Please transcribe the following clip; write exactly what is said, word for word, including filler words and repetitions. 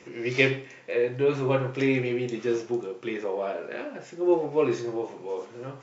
we can uh those who want to play maybe they just book a place or what ya Singapore football is Singapore football you know